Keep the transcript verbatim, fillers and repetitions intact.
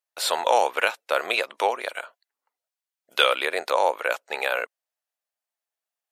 som avrättar medborgare, döljer inte avrättningar